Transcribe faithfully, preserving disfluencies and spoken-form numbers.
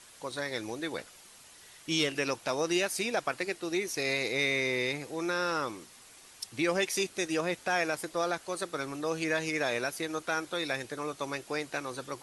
cosas en el mundo y bueno. Y el del octavo día, sí, la parte que tú dices, es eh, una... Dios existe, Dios está, Él hace todas las cosas, pero el mundo gira, gira, Él haciendo tanto y la gente no lo toma en cuenta, no se preocupa.